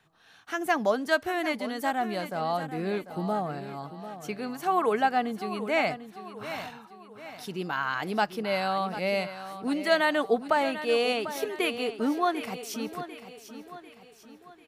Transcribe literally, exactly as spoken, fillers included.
항상 먼저 표현해주는 사람이어서 늘 고마워요. 지금 서울 올라가는 중인데 길이 많이 막히네요. 예. 운전하는 오빠에게 힘되게 응원 같이